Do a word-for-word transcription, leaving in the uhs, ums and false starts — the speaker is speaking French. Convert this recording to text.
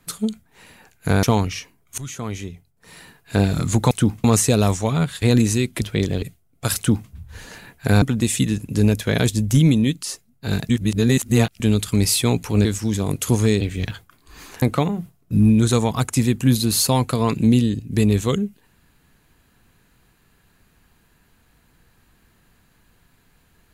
euh, change, vous changez. Euh, vous commencez à la voir, réalisez que vous nettoyez partout. Euh, le défi de, de nettoyage de dix minutes euh, de notre mission pour vous en trouver une rivière. cinq ans, nous avons activé plus de cent quarante mille bénévoles.